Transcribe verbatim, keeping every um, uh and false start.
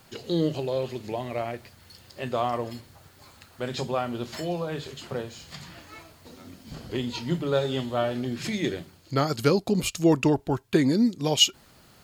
is ongelooflijk belangrijk. En daarom ben ik zo blij met de Voorlees-Express. Wiens jubileum wij nu vieren. Na het welkomstwoord door Portingen las